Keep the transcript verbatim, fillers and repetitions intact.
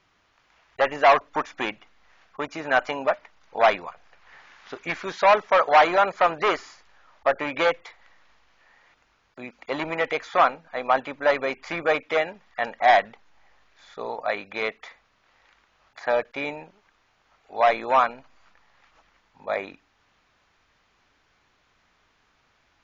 that is output speed, which is nothing but y one. So, if you solve for y one from this, what we get? We eliminate x one, I multiply by three by ten and add. So, I get thirteen y one by